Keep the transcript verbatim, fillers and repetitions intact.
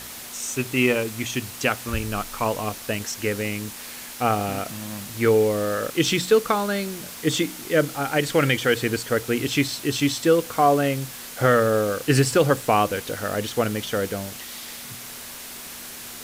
Cynthia, you should definitely not call off Thanksgiving. Uh, mm-hmm. Your is she still calling? Is she? Um, I just want to make sure I say this correctly. Is she? Is she still calling her? Is it still her father to her? I just want to make sure I don't.